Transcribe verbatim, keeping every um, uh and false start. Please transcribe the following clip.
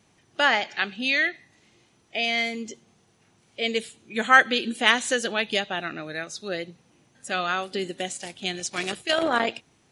But I'm here, and and if your heart beating fast doesn't wake you up, I don't know what else would. So I'll do the best I can this morning. I feel like